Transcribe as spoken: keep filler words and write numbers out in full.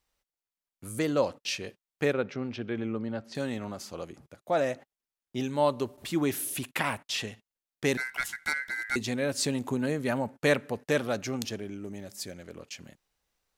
veloce per raggiungere l'illuminazione in una sola vita? Qual è il modo più efficace per le generazioni in cui noi viviamo per poter raggiungere l'illuminazione velocemente?